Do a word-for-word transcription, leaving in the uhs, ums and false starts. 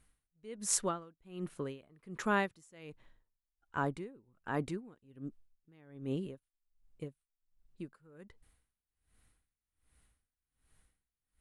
Bibbs swallowed painfully and contrived to say, I do. I do want you to m marry me if, if you could.